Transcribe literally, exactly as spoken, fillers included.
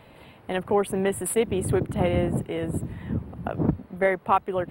And of course in Mississippi, sweet potatoes is a very popular